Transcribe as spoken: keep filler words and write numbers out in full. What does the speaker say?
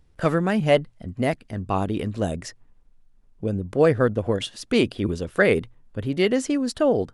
Cover my head and neck and body and legs." When the boy heard the horse speak, he was afraid, but he did as he was told.